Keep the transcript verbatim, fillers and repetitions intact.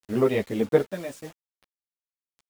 gloria que le pertenece,